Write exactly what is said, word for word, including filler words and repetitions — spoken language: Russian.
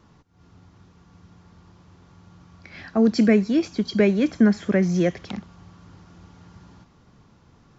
А у тебя есть у тебя есть в носу розетки?